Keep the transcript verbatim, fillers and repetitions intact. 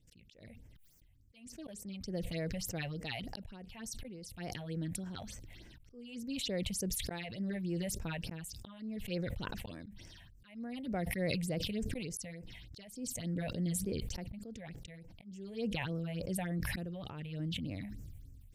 future. Thanks for listening to the Therapist Thrival Guide, a podcast produced by Ellie Mental Health. Please be sure to subscribe and review this podcast on your favorite platform. I'm Miranda Barker, executive producer, Jesse Stenbroten is the technical director, and Julia Galloway is our incredible audio engineer.